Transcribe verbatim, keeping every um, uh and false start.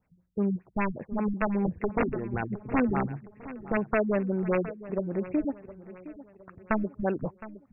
Samma måste bli med kvinnorna som följer under graviditet, födsel och